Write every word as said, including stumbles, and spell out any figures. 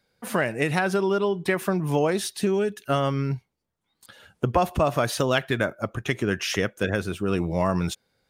different. It has a little different voice to it. Um, the Buff Puff, I selected a, a particular chip that has this really warm and